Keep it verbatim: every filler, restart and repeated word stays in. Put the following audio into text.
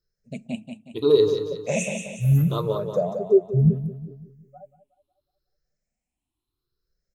Beleza. Tá bom, então.